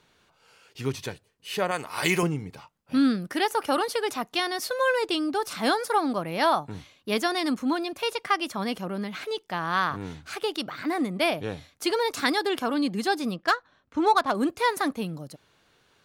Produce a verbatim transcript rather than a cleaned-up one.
이거 진짜 희한한 아이러니입니다. 음, 그래서 결혼식을 작게 하는 스몰 웨딩도 자연스러운 거래요. 음. 예전에는 부모님 퇴직하기 전에 결혼을 하니까 음. 하객이 많았는데 예. 지금은 자녀들 결혼이 늦어지니까 부모가 다 은퇴한 상태인 거죠.